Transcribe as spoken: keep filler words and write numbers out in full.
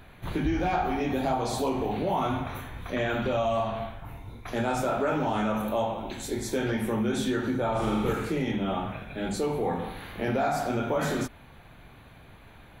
To do that, we need to have a slope of one, and uh, and that's that red line up, up extending from this year, two thousand thirteen, uh, and so forth. And that's and the question is,